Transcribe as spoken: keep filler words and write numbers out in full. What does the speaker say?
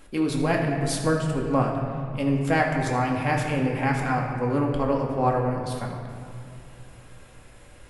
It was wet and besmirched with mud, and in fact was lying half in and half out of a little puddle of water when it was found.